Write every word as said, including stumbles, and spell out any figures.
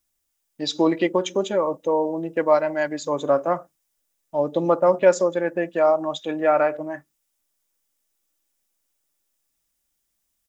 School की कुछ कुछ, तो उन्हीं के बारे में अभी सोच रहा था। और तुम बताओ क्या सोच रहे थे, क्या नॉस्टैल्जिया आ रहा है तुम्हें?